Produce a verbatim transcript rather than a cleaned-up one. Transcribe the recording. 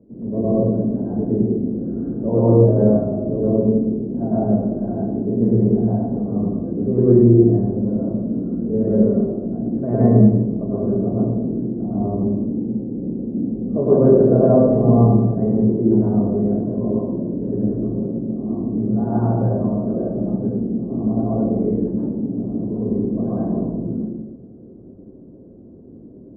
those have those have significant impact on maturity and uh, their expanding of the summer. Um, Public lectures are out from, and I can see how they have developed significantly um, in the lab and also at other um, obligations, uh, including final.